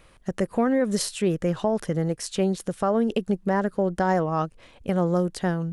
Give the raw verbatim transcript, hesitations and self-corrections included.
At the corner of the street, they halted and exchanged the following enigmatical dialogue in a low tone.